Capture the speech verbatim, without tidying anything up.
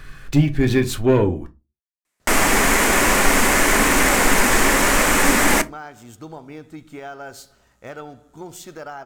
Deep is its woe. Imagens do momento em que elas eram consideradas